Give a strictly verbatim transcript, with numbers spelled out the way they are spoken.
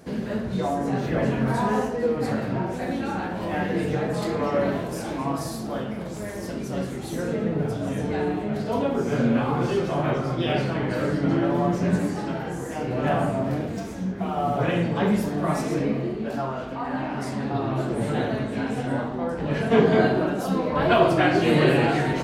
Those are and they get to our C M O S like synthesizers. They'll never do now. Yeah. Uh, I've used the processing the hell out of them. Uh, but it's actually